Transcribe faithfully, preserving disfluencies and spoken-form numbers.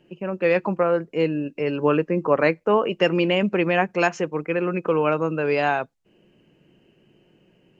dijeron que había comprado el, el, el boleto incorrecto y terminé en primera clase porque era el único lugar donde había